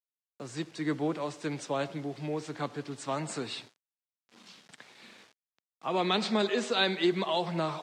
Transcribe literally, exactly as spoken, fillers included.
Das siebte Gebot aus dem zweiten Buch Mose, Kapitel zwanzig. Aber manchmal ist einem eben auch nach